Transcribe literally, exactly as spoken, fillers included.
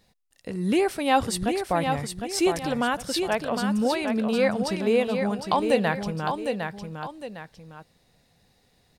Leer van jouw gesprekspartner. Zie het klimaatgesprek als een mooie manier om te leren hoe een ander naar klimaat.